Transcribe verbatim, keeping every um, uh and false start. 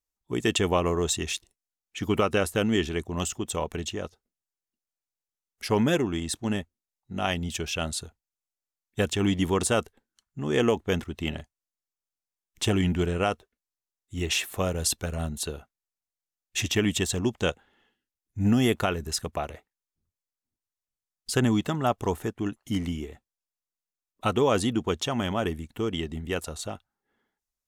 Uite ce valoros ești. Și cu toate astea nu ești recunoscut sau apreciat. Șomerului îi spune, n-ai nicio șansă. Iar celui divorțat, nu e loc pentru tine. Celui îndurerat, ești fără speranță. Și celui ce se luptă, nu e cale de scăpare. Să ne uităm la profetul Ilie. A doua zi după cea mai mare victorie din viața sa,